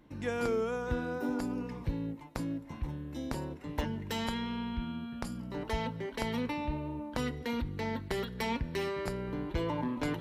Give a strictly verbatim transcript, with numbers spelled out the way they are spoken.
Girl,